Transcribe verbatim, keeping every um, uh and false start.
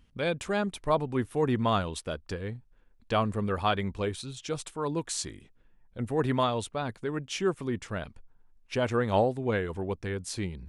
They had tramped probably forty miles that day, down from their hiding places just for a look-see, and forty miles back they would cheerfully tramp, chattering all the way over what they had seen.